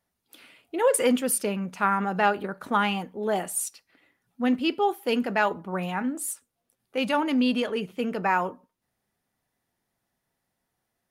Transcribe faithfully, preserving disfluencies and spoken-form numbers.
You know what's interesting, Tom, about your client list? When people think about brands, they don't immediately think about